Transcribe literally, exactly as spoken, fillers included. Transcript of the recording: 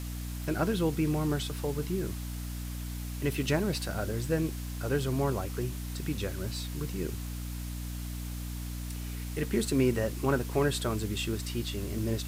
then others will be more merciful with you. And if you're generous to others, then others are more likely to be generous with you. It appears to me that one of the cornerstones of Yeshua's teaching and ministry